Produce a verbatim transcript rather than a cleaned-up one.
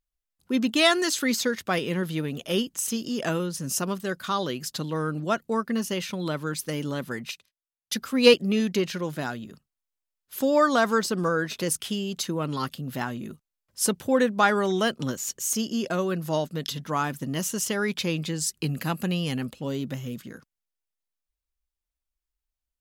We began this research by interviewing eight C E Os and some of their colleagues to learn what organizational levers they leveraged to create new digital value. Four levers emerged as key to unlocking value, supported by relentless C E O involvement to drive the necessary changes in company and employee behavior.